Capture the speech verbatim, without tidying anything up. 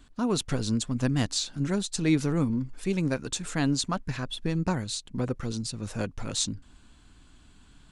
I was present when they met, and rose to leave the room, feeling that the two friends might perhaps be embarrassed by the presence of a third person.